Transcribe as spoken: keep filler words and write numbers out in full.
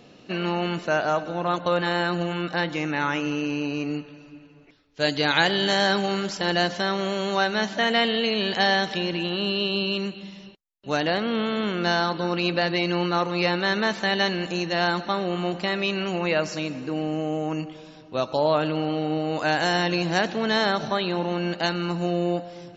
منهم فأغرقناهم أجمعين فجعلناهم سلفا ومثلا للآخرين ولما ضرب ابن مريم مثلا إذا قومك منه يصدون وقالوا أآلهتنا خير أم هو